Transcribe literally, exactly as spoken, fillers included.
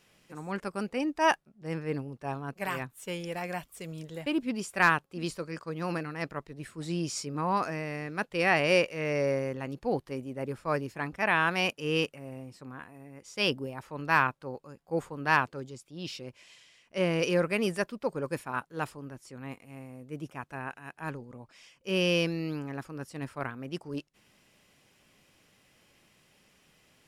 Sono molto contenta, benvenuta Mattia. Grazie Ira, grazie mille. Per i più distratti, visto che il cognome non è proprio diffusissimo, eh, Mattea è eh, la nipote di Dario Fo e di Franca Rame e eh, insomma eh, segue, ha fondato, eh, cofondato, gestisce eh, e organizza tutto quello che fa la fondazione eh, dedicata a, a loro, e, mh, la fondazione Fo Rame, di cui